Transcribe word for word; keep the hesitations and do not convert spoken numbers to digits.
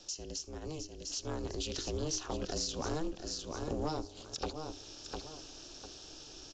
اسمعني اسمعني إنجيل الخميس حول السؤال السؤال